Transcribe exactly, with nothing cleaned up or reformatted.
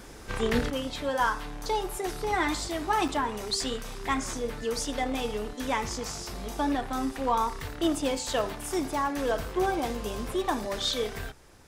已经推出了。这一次虽然是外传游戏，但是游戏的内容依然是十分的丰富哦，并且首次加入了多人联机的模式。